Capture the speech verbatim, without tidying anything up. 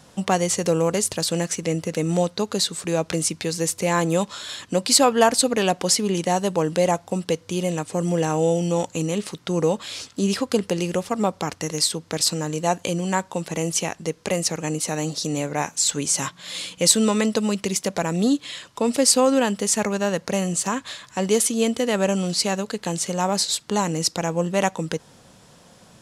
padece dolores tras un accidente de moto que sufrió a principios de este año, no quiso hablar sobre la posibilidad de volver a competir en la Fórmula uno en el futuro y dijo que el peligro forma parte de su personalidad en una conferencia de prensa organizada en Ginebra, Suiza. Es un momento muy triste para mí, confesó durante esa rueda de prensa al día siguiente de haber anunciado que cancelaba sus planes para volver a competir